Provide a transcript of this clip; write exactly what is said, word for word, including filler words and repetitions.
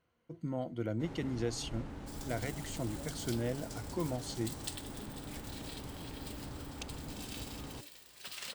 Le développement de la mécanisation, la réduction du personnel a commencé.